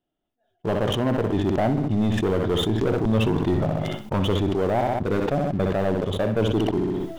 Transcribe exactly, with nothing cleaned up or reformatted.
La persona participant inicia l'exercici al punt de sortida, on se situarà dreta de cara al traçat del circuit.